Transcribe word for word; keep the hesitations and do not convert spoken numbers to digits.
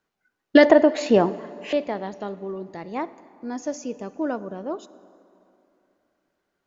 La traducció, feta des del voluntariat, necessita col·laboradors